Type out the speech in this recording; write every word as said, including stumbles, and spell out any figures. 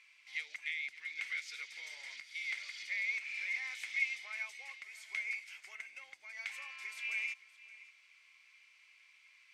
Yo, A, bring the rest of the bomb, yeah. Hey, they ask me why I walk this way, wanna know why I talk this way.